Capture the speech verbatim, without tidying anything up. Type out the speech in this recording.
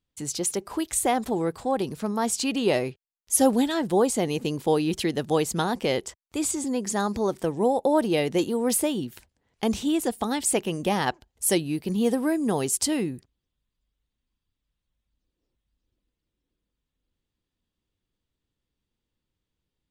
This is just a quick sample recording from my studio. So when I voice anything for you through the Voice Market, this is an example of the raw audio that you'll receive. And here's a five second gap so you can hear the room noise too.